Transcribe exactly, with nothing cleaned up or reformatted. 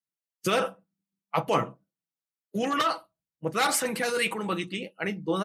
जर आपण पूर्ण मतदारसंख्या जर एकूण बघितली आणि दोन